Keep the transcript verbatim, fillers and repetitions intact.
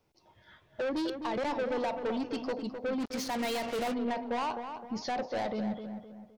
Hori areago dela politikoko politika esanahia eragindakoa gizartearen.